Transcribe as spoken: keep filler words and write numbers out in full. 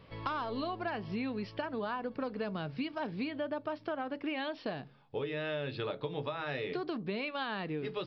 Alô Brasil, está no ar o programa Viva a Vida da Pastoral da Criança. Oi, Ângela, como vai? Tudo bem, Mário. E você?